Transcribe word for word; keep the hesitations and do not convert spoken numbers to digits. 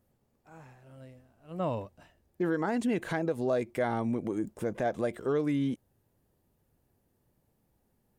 I don't, really, I don't know. It reminds me of kind of like um, that, that like early